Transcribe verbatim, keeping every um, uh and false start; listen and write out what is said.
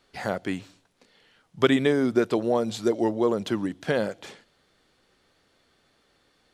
happy. But he knew that the ones that were willing to repent